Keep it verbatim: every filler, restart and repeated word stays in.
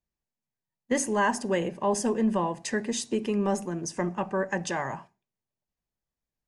This last wave also involved Turkish-speaking Muslims from Upper Adjara.